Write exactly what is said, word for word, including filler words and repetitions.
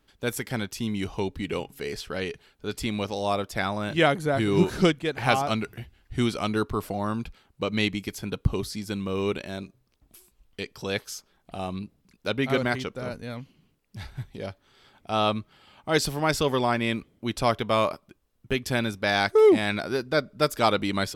That's the kind of team you hope you don't face, right? The team with a lot of talent. Yeah, exactly. Who, who could get has hot. under who's underperformed, but maybe gets into postseason mode and it clicks. Um, that'd be a good matchup, that, though. Yeah. yeah. Um, all right. So for my silver lining, we talked about Big Ten is back, Woo. and th- that that's got to be my